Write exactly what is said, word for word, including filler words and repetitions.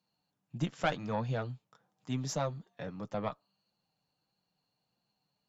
deep fried ngoh hiang, dim sum, and murtabak.